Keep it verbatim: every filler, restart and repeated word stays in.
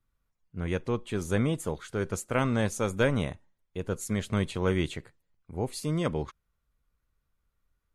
Но я тотчас заметил, что это странное создание, этот смешной человечек, вовсе не был